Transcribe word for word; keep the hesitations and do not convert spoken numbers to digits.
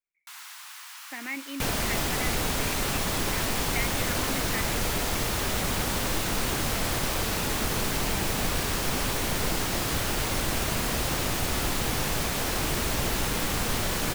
و من این رو